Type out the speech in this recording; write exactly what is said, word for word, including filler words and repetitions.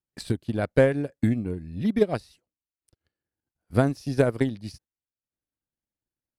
ce qu'il appelle une libération. vingt-six avril